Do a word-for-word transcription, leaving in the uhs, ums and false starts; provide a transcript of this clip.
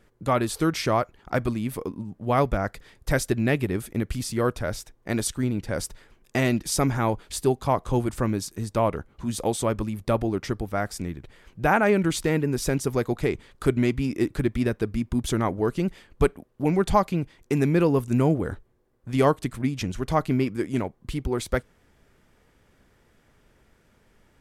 got his third shot, I believe, a while back, tested negative in a P C R test and a screening test, and somehow still caught COVID from his, his daughter, who's also, I believe, double or triple vaccinated. That I understand in the sense of like, okay, could maybe it, could it be that the beep boops are not working? But when we're talking in the middle of the nowhere, the Arctic regions, we're talking maybe, you know, people are spec.